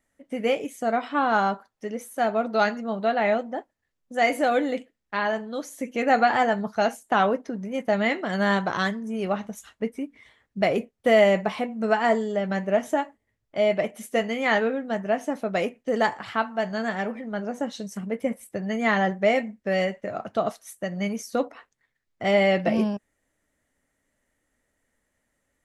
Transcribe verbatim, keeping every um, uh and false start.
ابتدائي الصراحة كنت لسه برضو عندي موضوع العياط ده. بس عايزة اقولك على النص كده بقى لما خلاص اتعودت والدنيا تمام، انا بقى عندي واحدة صاحبتي بقيت آه، بحب بقى المدرسة. آه، بقيت تستناني على باب المدرسة، فبقيت لا حابة ان انا اروح المدرسة عشان صاحبتي هتستناني على الباب، آه، ت- تقف تستناني الصبح. آه، بقيت. مم.